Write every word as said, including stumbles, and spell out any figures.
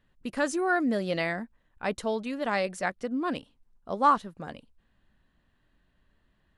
Because you are a millionaire, I told you that I exacted money. A lot of money.